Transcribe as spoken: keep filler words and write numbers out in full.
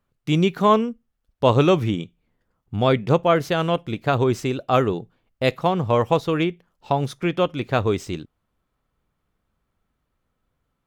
তিনিখন পহলভি মধ্য পাৰ্চীয়ানত লিখা হৈছিল আৰু এখন হৰ্ষচৰিত সংস্কৃতত লিখা হৈছিল।